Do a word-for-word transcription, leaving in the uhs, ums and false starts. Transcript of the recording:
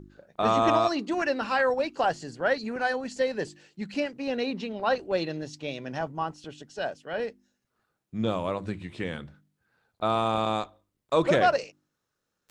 Because you can uh, only do it in the higher weight classes, right? You and I always say this. You can't be an aging lightweight in this game and have monster success, right? No, I don't think you can. Uh, okay. What about it?